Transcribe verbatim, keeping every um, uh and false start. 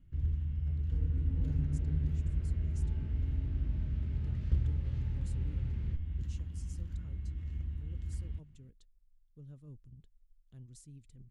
and a little being extinguished for Sylvester. And the door of the saloon, which shuts so tight and looks so obdurate, will have opened and received him.